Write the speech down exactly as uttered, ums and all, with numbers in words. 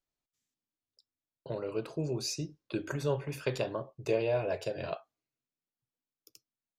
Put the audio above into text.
On le retrouve aussi de plus en plus fréquemment derrière la caméra.